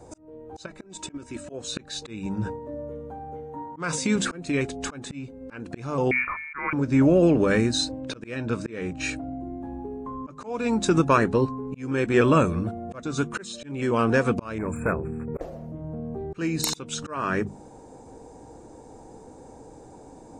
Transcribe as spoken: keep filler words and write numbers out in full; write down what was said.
Second Timothy four sixteen. Matthew twenty-eight twenty, and behold, I am with you always, to the end of the age. According to the Bible, you may be alone, but as a Christian you are never by yourself. Please subscribe.